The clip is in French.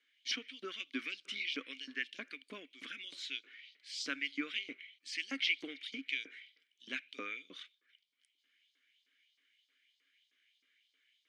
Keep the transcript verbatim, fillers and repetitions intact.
champion d'Europe de voltige en aile delta, comme quoi on peut vraiment se, s'améliorer. C'est là que j'ai compris que la peur